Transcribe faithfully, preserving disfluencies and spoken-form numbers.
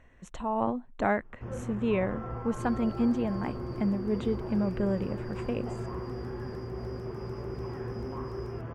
He was tall, dark, severe, with something Indian-like in the rigid immobility of her face.